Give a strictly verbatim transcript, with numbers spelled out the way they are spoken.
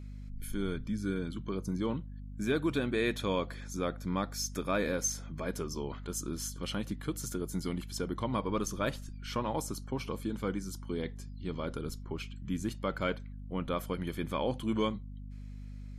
für diese super Rezension. Sehr guter N B A-Talk, sagt Max drei S, weiter so. Das ist wahrscheinlich die kürzeste Rezension, die ich bisher bekommen habe, aber das reicht schon aus. Das pusht auf jeden Fall dieses Projekt hier weiter, das pusht die Sichtbarkeit und da freue ich mich auf jeden Fall auch drüber.